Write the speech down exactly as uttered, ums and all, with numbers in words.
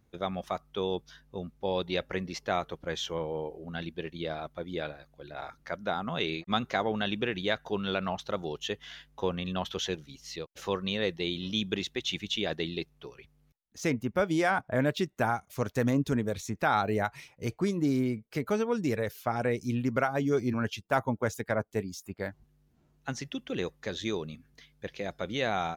avevamo fatto un po' di apprendistato presso una libreria a Pavia, quella Cardano, e mancava una libreria con la nostra voce, con il nostro servizio, fornire dei libri specifici a dei lettori. Senti, Pavia è una città fortemente universitaria e quindi che cosa vuol dire fare il libraio in una città con queste caratteristiche? Anzitutto le occasioni, perché a Pavia